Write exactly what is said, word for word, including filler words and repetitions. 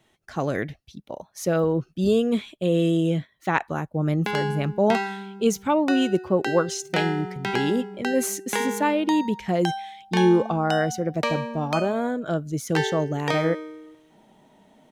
colored people. So being a fat Black woman, for example, is probably the, quote, worst thing you could be in this society, because you are sort of at the bottom of the social ladder.